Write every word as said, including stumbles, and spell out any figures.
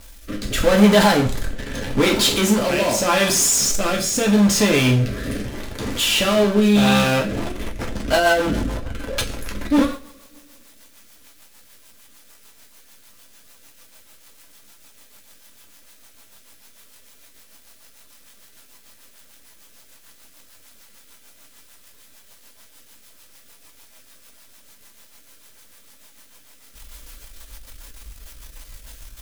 twenty-nine, which isn't a lot. So I have, I have seventeen. Shall we... Uh, um...